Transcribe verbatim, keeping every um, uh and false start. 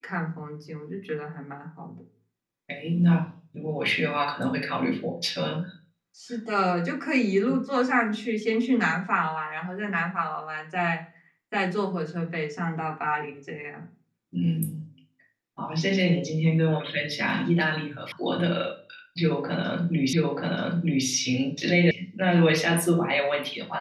看风景，我就觉得还蛮好的。哎，那如果我去的话，可能会考虑火车。是的，就可以一路坐上去，先去南法玩，然后在南法玩完，再再坐火车北上到巴黎这样。嗯，好，谢谢你今天跟我分享意大利和法国的就可能旅就可能旅行之类的。那如果下次我还有问题的话。